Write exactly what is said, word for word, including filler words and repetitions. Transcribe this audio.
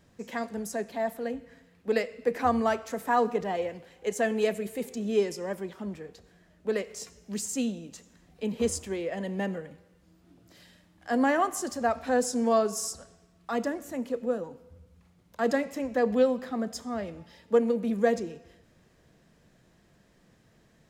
to count them so carefully? Will it become like Trafalgar Day and it's only every fifty years or every hundred? Will it recede in history and in memory? And my answer to that person was, I don't think it will. I don't think there will come a time when we'll be ready